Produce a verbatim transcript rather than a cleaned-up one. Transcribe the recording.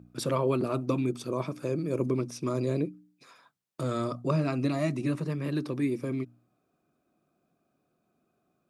بصراحة هو اللي عض أمي بصراحة فاهم، يا رب ما تسمعني يعني. آآ واحد عندنا عادي كده فاتح محل طبيعي فاهم.